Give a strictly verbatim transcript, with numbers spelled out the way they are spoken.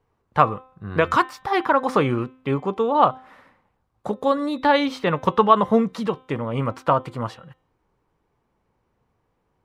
多分、うん、だから勝ちたいからこそ言うっていうことは、ここに対しての言葉の本気度っていうのが今伝わってきましたよね。